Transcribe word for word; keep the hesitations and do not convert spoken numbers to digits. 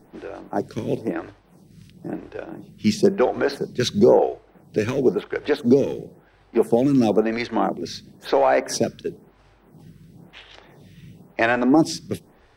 And, uh, I called him, and uh, he said, don't miss it. Just go. To hell with the script. Just go. You'll fall in love with him. He's marvelous. So I accepted. And in the months